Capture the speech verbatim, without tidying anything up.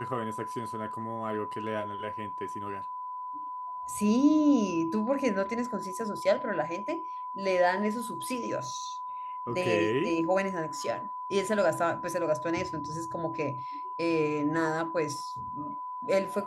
Joven, esta acción suena como algo que le dan a la gente sin hogar. Sí, tú porque no tienes conciencia social, pero la gente le dan esos subsidios Ok, de, de jóvenes en acción. Y él se lo gastaba, pues se lo gastó en eso. Entonces, como que eh, nada, pues él fue